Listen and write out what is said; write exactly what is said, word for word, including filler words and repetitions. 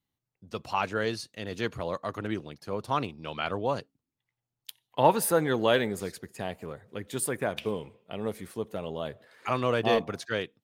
the Padres and A J Preller are going to be linked to Ohtani no matter what. All of a sudden, your lighting is like spectacular. Like just like that. Boom. I don't know if you flipped on a light. I don't know what I did, um, but it's great.